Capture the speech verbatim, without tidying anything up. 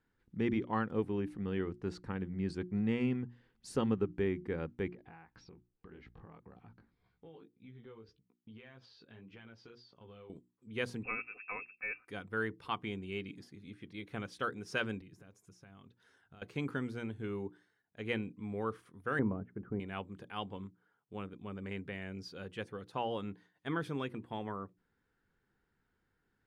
maybe aren't overly familiar with this kind of music, name some of the big uh, big acts of British prog rock. Well, you could go with Yes and Genesis, although Yes and Genesis got very poppy in the eighties. If you, you kind of start in the seventies, that's the sound. Uh, King Crimson, who, again, morph very much between album to album, one of the, one of the main bands, uh, Jethro Tull, and Emerson, Lake and Palmer.